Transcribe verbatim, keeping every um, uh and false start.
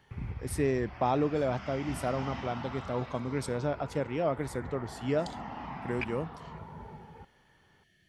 ese palo que le va a estabilizar a una planta que está buscando crecer hacia, hacia arriba, va a crecer torcida, creo yo.